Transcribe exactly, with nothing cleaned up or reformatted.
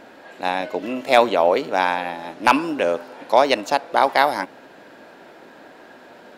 là cũng theo dõi và nắm được, có danh sách báo cáo hàng